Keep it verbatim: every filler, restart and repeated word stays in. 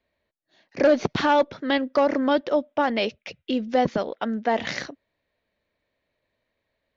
Roedd pawb mewn gormod o banig i feddwl am ferch.